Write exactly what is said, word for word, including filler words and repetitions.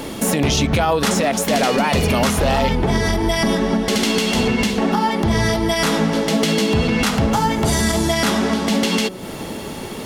As soon as you go, the text that I write is gonna say, nah, nah.